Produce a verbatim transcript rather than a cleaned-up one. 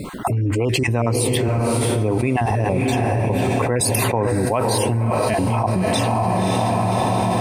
And Reggie thus took the win ahead of crestfallen Watson and Hunt.